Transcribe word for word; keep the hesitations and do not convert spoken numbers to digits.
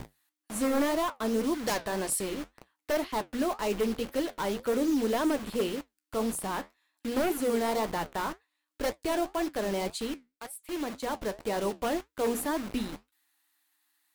जुळणारा अनुरूप दाता नसेल तर हॅप्लो आयडेंटिकल आईकडून मुलामध्ये कंसात न जुळणारा दाता प्रत्यारोपण करण्याची अस्थिमज्जा प्रत्यारोपण कंसात बी